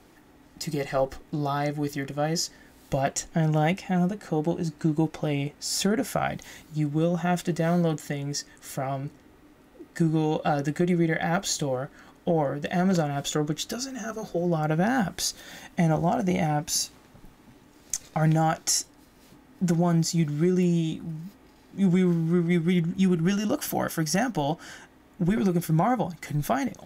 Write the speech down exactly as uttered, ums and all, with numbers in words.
to get help live with your device. But I like how the Kobo is Google Play certified. You will have to download things from Google, uh, the Goody Reader App Store or the Amazon App Store, which doesn't have a whole lot of apps. And a lot of the apps are not the ones you'd really, we, we, we, you would really look for. For example, we were looking for Marvel and couldn't find it.